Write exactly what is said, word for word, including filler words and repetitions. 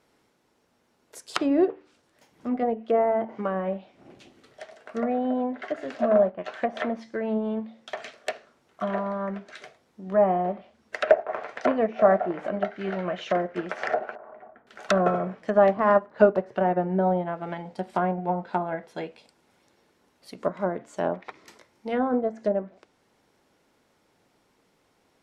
It's cute. I'm going to get my green. This is more like a Christmas green. Um, red. These are Sharpies. I'm just using my Sharpies. Because um, I have Copics, but I have a million of them, and to find one color, it's like super hard. So now I'm just going to